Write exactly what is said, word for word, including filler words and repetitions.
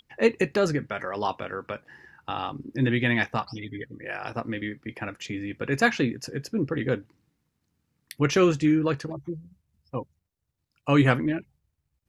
It it does get better, a lot better, but um, in the beginning I thought maybe yeah I thought maybe it'd be kind of cheesy, but it's actually it's it's been pretty good. What shows do you like to watch? Oh oh, you haven't yet?